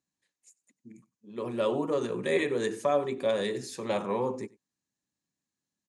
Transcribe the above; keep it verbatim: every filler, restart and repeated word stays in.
Los laburos de obrero, de fábrica, eso, la robótica.